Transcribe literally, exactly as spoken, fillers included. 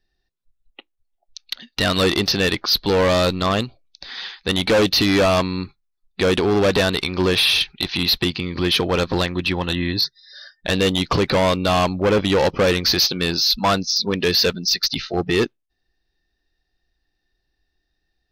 download Internet Explorer nine. Then you go to um, go to all the way down to English if you speak English or whatever language you want to use, and then you click on um, whatever your operating system is. Mine's Windows seven sixty-four bit.